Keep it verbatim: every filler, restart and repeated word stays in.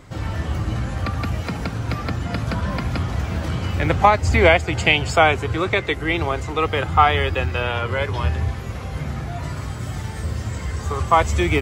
And the pots too actually change size. If you look at the green one, it's a little bit higher than the red one. So the pots do get